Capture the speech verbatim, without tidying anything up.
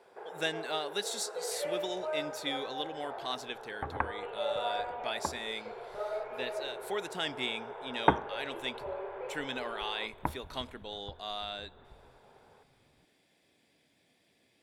Then uh, let's just swivel into a little more positive territory uh, by saying that uh, for the time being, you know, I don't think Truman or I feel comfortable uh,